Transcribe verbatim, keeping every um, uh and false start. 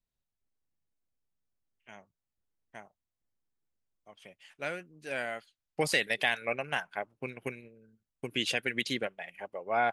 ครับครับโอเคแล้วเอ่อโปรเซสในการลดน้ำหนักครับคุณคุณคุณพีใช้เป็นวิธีแบบไหนครับแบบว่า